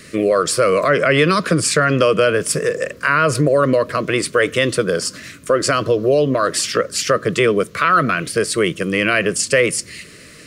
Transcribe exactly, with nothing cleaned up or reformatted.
War. So are, are you not concerned, though, that it's as more and more companies break into this? For example, Walmart stru struck a deal with Paramount this week in the United States